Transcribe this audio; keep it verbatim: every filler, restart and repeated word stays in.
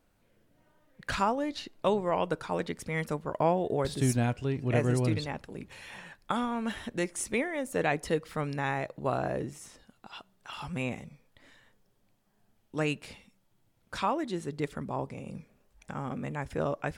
college overall, the college experience overall, or student the, athlete, whatever as a it was. Student athlete. Um, the experience that I took from that was, oh man, like college is a different ball game. Um, and I feel, I